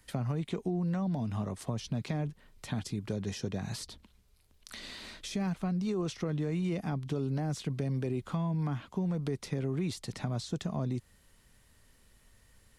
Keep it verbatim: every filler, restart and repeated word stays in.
کشورهایی که او نام آنها را فاش نکرد ترتیب داده شده است. شهروندی استرالیایی عبدالنصر بمبریکا محکوم به تروریست توسط عالی